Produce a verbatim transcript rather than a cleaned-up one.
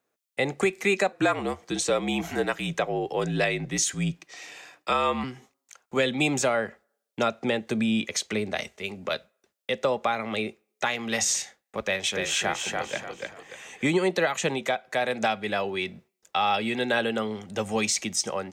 And quick recap lang, no, dun sa meme na nakita ko online this week. Um, well, memes are not meant to be explained, I think, but ito parang may timeless potential siya. Yun yung interaction ni Ka- Karen Davila with uh, yung nanalo ng The Voice Kids noon,